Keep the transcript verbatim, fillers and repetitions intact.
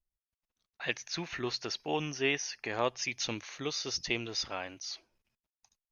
Als Zufluss des Bodensees gehört sie zum Flusssystem des Rheins.